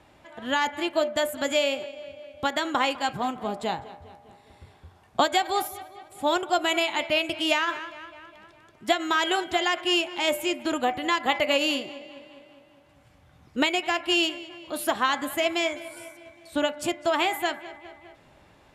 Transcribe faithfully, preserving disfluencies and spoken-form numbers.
रात्रि को दस बजे पदम भाई का फोन पहुंचा और जब उस फोन को मैंने अटेंड किया, जब मालूम चला कि ऐसी दुर्घटना घट गई, मैंने कहा कि उस हादसे में सुरक्षित तो है सब।